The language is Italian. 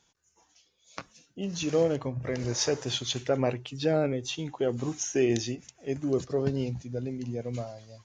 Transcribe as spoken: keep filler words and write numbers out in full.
Il girone comprende sette società marchigiane, cinque abruzzesi e due provenienti dall'Emilia-Romagna.